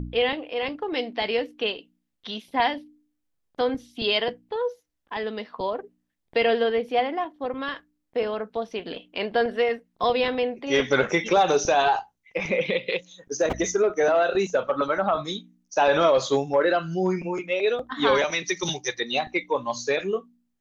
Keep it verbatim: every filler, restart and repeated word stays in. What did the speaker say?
eran, eran comentarios que quizás son ciertos, a lo mejor, pero lo decía de la forma peor posible. Entonces, obviamente... Que, pero es que claro, o sea, o sea, que eso es lo que daba risa, por lo menos a mí, o sea, de nuevo, su humor era muy, muy negro, Ajá. y obviamente como que tenías que conocerlo